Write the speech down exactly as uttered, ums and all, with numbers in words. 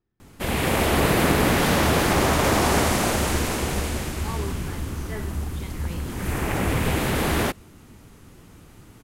followed by the seventh generation.